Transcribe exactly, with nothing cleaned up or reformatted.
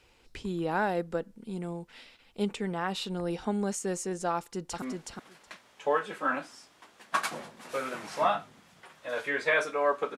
P E I, but, you know, internationally, homelessness is often t- towards your furnace, put it in the slot, and if yours has a door, put the